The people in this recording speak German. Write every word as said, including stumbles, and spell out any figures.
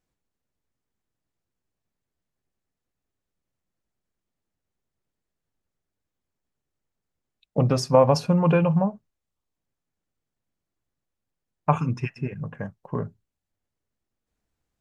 Und das war was für ein Modell nochmal? Ach, ein T T, okay, cool.